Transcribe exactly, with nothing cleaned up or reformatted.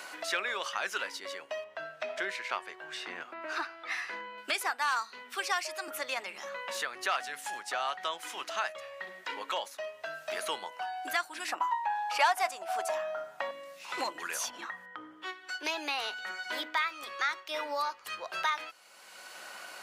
想利用孩子来接近我，真是煞费苦心啊！哼，没想到傅少是这么自恋的人啊！想嫁进傅家当傅太太，我告诉你，别做梦了。你在胡说什么？谁要嫁进你傅家？莫名其妙。妹妹，你把你妈给我，我爸。